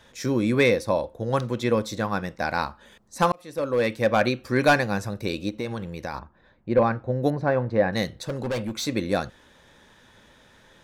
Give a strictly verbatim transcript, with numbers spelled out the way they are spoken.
주의회에서 공원부지로 지정함에 따라 상업시설로의 개발이 불가능한 상태이기 때문입니다. 이러한 공공사용 제한은 천구백육십일 년